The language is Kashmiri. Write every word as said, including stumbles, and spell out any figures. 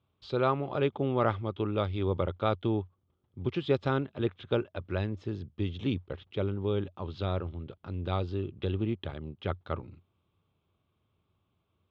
السلام علیکم ورحمۃ اللہ وبرکاتہ بہٕ چھُس یژھان الیکٹریکل ایپلینسز بِجلی پیٚٹھ چَلن وٲلۍ اَوزار ہُنٛد انٛدازَن ڈیلیوری ٹایم چیک کرُن۔